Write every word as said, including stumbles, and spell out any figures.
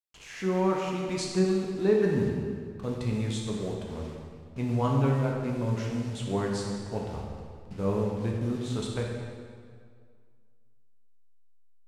Sure she be still living, continues the waterman, in wonder at the emotion his words have caught up, though little suspect